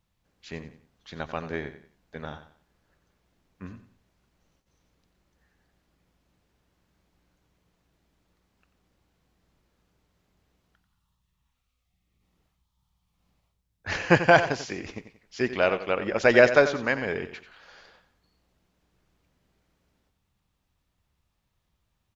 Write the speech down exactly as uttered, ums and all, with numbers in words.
sin, sin afán de, de nada. Ujú. Sí, sí, claro, claro. Ya- O sea, ya está es un meme, de hecho.